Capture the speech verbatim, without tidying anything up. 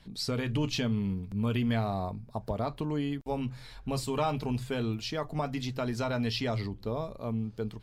să reducem mărimea aparatului, vom măsura într-un fel și acum digitalizarea ne și ajută, pentru